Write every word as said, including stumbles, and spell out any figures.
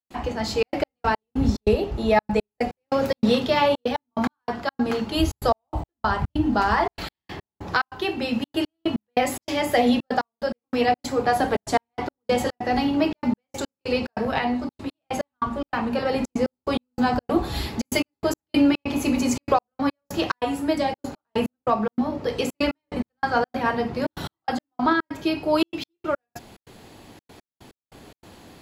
आपके साथ शेयर करने वाली हूँ ये ये आप देख सकते हो। तो ये क्या है, ये है मम्मा अर्थ का मिल्की सॉफ्ट बाथिंग बार। आपके बेबी के लिए बेस्ट है। सही बताऊँ तो मेरा भी छोटा सा बच्चा है, तो मुझे ऐसा लगता है ना इनमें क्या बेस्ट उसके लिए करूँ एंड कुछ भी ऐसा हार्मफुल केमिकल वाली चीजें उसको यूज ना करूँ जिससे कि उसको स्किन में किसी भी चीज की प्रॉब्लम हो या उसकी आईज में जाए तो उसको आईज में प्रॉब्लम हो। तो इसलिए मैं इतना ज्यादा ध्यान रखती हूँ। और जो मम्मा अर्थ के कोई भी प्रोडक्ट